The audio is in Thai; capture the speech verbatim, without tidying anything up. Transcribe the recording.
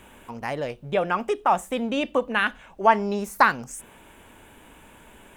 ได้เลยเดี๋ยวน้องติดต่อซินดี้ปุ๊บนะวันนี้สั่ง